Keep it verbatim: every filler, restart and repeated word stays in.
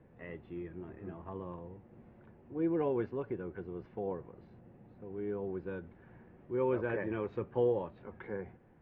edgy and, you know, hello. We were always lucky though because there was four of us, so we always had, we always okay. had, you know, support. Okay.